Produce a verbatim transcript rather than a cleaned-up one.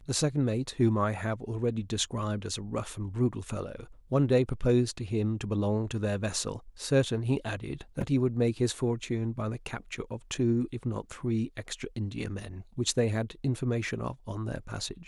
The second mate, whom I have already described as a rough and brutal fellow, one day proposed to him to belong to their vessel, certain, he added, that he would make his fortune by the capture of two, if not three, extra India men, which they had information of on their passage.